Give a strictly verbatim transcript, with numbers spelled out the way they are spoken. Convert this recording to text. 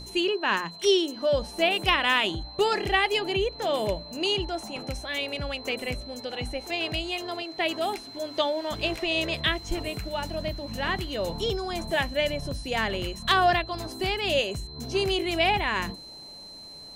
Silva y José Garay por Radio Grito, mil doscientos A M, noventa y tres punto tres F M y el noventa y dos punto uno F M H D cuatro de tu radio y nuestras redes sociales. Ahora con ustedes, Jimmy Rivera.